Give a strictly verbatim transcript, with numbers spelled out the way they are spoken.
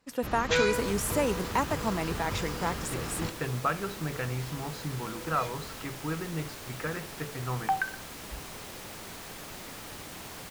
de factories that use safe and ethical manufacturing practices. Existen varios mecanismos involucrados que pueden explicar este fenómeno.